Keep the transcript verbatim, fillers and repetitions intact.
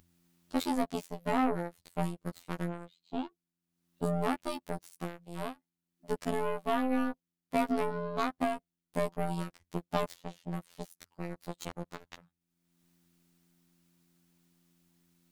To się zapisywało w twojej podświadomości i na tej podstawie wykreowało pewną mapę tego, jak ty patrzysz na wszystko, co cię otacza.